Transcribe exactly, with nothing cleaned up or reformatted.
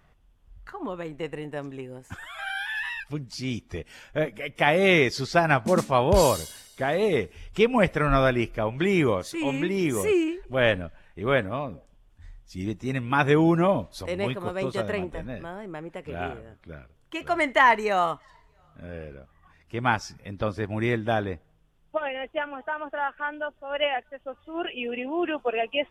¿Cómo veinte, treinta ombligos? Un chiste. Eh, cae, Susana, por favor. Cae. ¿Qué muestra una odalisca? Ombligos, sí, ombligos. Sí. Bueno, y bueno, si tienen más de uno, son Tenés muy como veinte o treinta. Ay, mamita querida. Claro, claro, ¿Qué claro. comentario? Pero, ¿qué más? Entonces, Muriel, dale. Bueno, decíamos, estábamos trabajando sobre Acceso Sur y Uriburu, porque aquí es